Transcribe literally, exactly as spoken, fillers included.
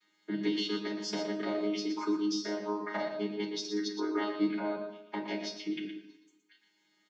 The bishop and seven enemies, including several cabinet ministers, were rounded up and executed.